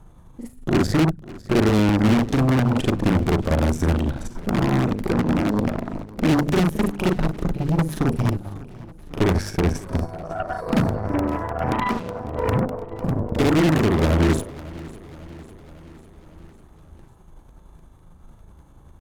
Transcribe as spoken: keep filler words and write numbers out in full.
Pues sí, pero no tengo mucho tiempo para hacerlas. Ay, qué malo. Entonces, ¿qué va a poner en su dedo? Pues esto. Todos los regalos